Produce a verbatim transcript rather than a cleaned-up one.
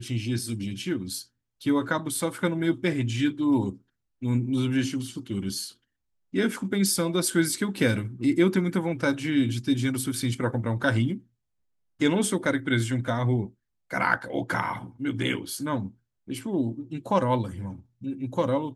atingir esses objetivos que eu acabo só ficando meio perdido no- nos objetivos futuros. E aí eu fico pensando as coisas que eu quero. E eu tenho muita vontade de, de ter dinheiro suficiente para comprar um carrinho. Eu não sou o cara que precisa de um carro. Caraca, o carro, meu Deus. Não. É tipo um Corolla, irmão. Um, um Corolla